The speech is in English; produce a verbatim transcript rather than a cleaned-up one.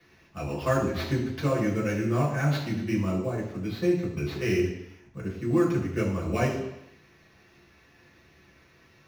I will hardly stoop to tell you that I do not ask you to be my wife for the sake of this aid, but if you were to become my wife,